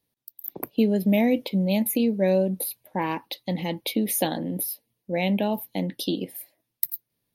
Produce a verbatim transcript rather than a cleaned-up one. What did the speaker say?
He was married to Nancy Rhodes Pratt and had two sons, Randolph and Keith.